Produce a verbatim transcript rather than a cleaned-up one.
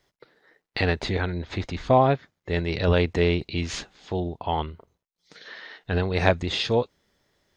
and at two hundred fifty-five, then the L E D is full on. And then we have this short